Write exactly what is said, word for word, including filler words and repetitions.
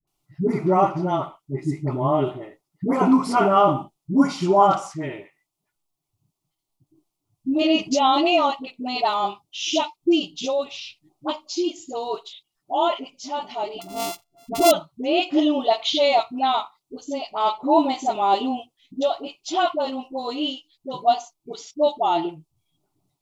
मेरी प्रार्थना ऐसी कमाल है, मेरा दूसरा नाम विश्वास है। मेरे जाने और कितने नाम, शक्ति, जोश, अच्छी सोच और इच्छाधारी हूँ। जो देख लूं लक्ष्य अपना, उसे आंखों में संभालूं। जो इच्छा करूं कोई, तो बस उसको पालूं।